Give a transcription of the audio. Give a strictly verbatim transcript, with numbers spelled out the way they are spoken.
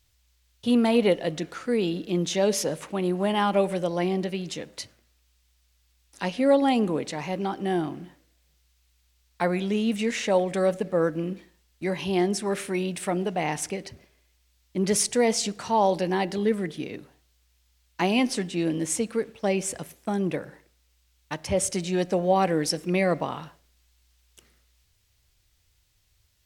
He made it a decree in Joseph when he went out over the land of Egypt. I hear a language I had not known. I relieved your shoulder of the burden. Your hands were freed from the basket. In distress you called, and I delivered you. I answered you in the secret place of thunder. I tested you at the waters of Meribah.